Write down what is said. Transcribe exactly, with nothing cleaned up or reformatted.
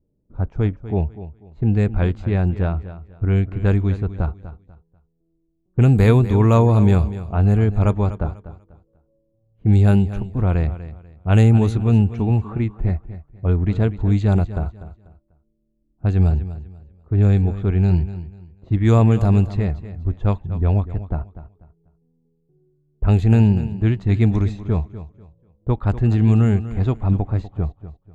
갖춰 입고 침대에 발치에 앉아 그를 기다리고 있었다. 그는 매우 놀라워하며 아내를 바라보았다. 희미한 촛불 아래 아내의 모습은 조금 흐릿해 얼굴이 잘 보이지 않았다. 하지만 그녀의 목소리는 집요함을 담은 채 무척 명확했다. 당신은 늘 제게 물으시죠? 또 같은 질문을 계속 반복하시죠?